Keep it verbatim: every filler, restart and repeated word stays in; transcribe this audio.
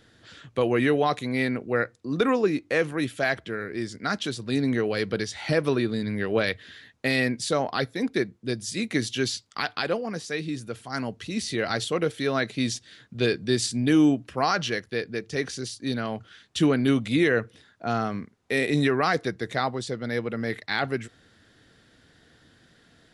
but where you're walking in where literally every factor is not just leaning your way, but is heavily leaning your way. And so I think that, that Zeke is just I, – I don't want to say he's the final piece here. I sort of feel like he's the this new project that, that takes us, you know, to a new gear. Um, and you're right that the Cowboys have been able to make average